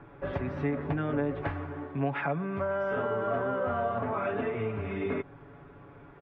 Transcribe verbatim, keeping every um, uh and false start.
to seek knowledge. Muhammad